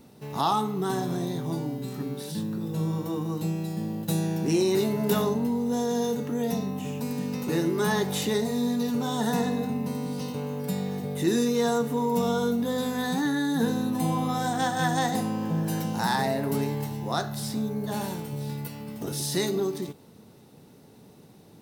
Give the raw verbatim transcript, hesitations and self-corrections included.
On my way home from school, leaning over the bridge with my chin in my hands, too young for wondering why I'd wait what seemed as a signal to